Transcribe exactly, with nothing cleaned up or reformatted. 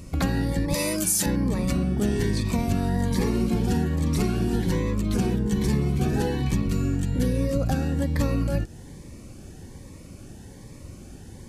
I'm in some language hell. We'll overcome our